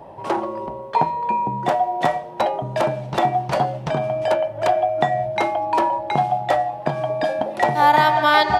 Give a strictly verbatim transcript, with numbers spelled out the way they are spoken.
Haraman